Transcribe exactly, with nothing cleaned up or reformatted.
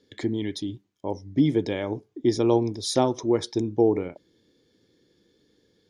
The community of Beaverdale is along the southwestern border.